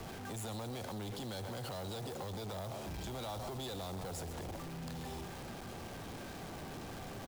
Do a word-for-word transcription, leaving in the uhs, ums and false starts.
इस ज़मन में अमरीकी महकमा खारजा के अहदेदार जुमेरात को भी ऐलान कर सकते हैं।